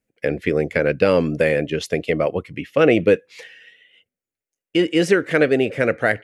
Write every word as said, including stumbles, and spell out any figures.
and feeling kind of dumb than just thinking about what could be funny. But is, is there kind of any kind of pra-